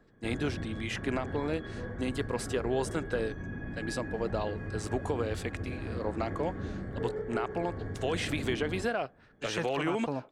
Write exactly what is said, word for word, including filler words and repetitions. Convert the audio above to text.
Nejdu vždy výšky na plné, nejde proste rôzne tie, tak by som povedal, tie zvukové efekty rovnako, lebo naplno tvoj švih, vieš, jak vyzerá? Takže volume,